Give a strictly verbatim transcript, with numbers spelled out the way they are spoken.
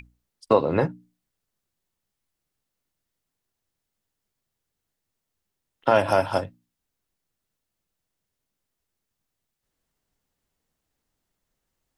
そうだね。はいはいはい。